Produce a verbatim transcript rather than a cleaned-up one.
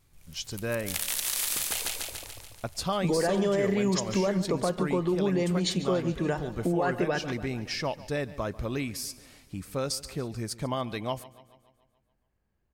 Goraino herri ustuan topatuko dugu lehenbiziko egitura, uhate bat. Being shot dead by police, he first killed his commanding officer.